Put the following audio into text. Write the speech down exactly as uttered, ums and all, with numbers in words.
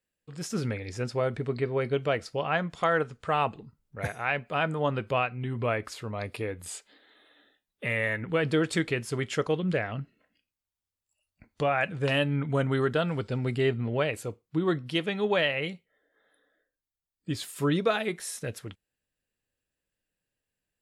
This doesn't make any sense. Why would people give away good bikes? Well, I'm part of the problem, right? I, I'm the one that bought new bikes for my kids. And well, there were two kids, so we trickled them down. But then when we were done with them, we gave them away. So we were giving away these free bikes. That's what